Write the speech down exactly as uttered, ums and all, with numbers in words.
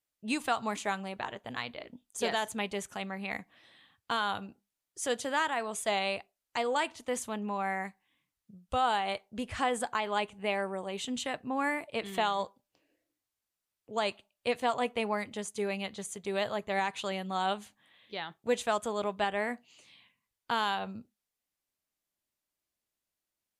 you felt more strongly about it than I did. So yes. That's my disclaimer here. Um, so to that, I will say I liked this one more, but because I like their relationship more, it mm. felt like it felt like they weren't just doing it just to do it. Like they're actually in love. Yeah. Which felt a little better. Um,